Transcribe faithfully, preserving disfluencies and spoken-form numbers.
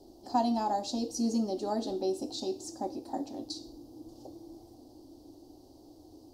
cutting out our shapes using the Georgian Basic Shapes Cricut cartridge.